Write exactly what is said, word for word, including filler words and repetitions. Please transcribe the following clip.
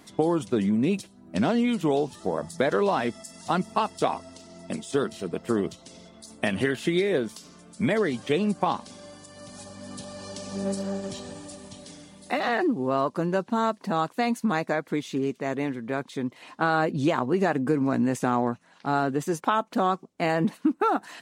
explores the unique and unusual for a better life on Pop Talk in search of the truth. And here she is, Mary Jane Pop. And welcome to Pop Talk. Thanks, Mike. I appreciate that introduction. Uh, yeah, we got a good one this hour. Uh, this is Pop Talk, and